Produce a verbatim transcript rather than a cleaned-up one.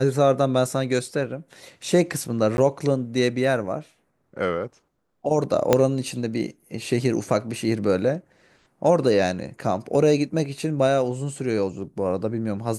Haritalardan ben sana gösteririm. Şey kısmında Rockland diye bir yer var. Evet. Orada oranın içinde bir şehir, ufak bir şehir böyle. Orada yani kamp. Oraya gitmek için bayağı uzun sürüyor yolculuk bu arada. Bilmiyorum,